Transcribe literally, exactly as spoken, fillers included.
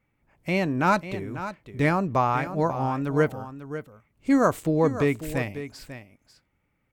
and not and do, not do down by down or by on the or river. On the river. Here are four, Here big, are four things. big things.